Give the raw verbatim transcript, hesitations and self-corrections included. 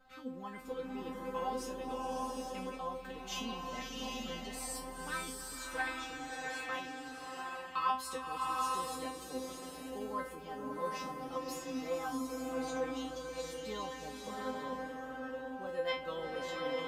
How wonderful it would be if we all set a goal and we all could achieve that goal. And despite distractions, despite obstacles, we still step forward. Or if we have emotional ups and downs and frustrations, we still head for the goal. Whether that goal is you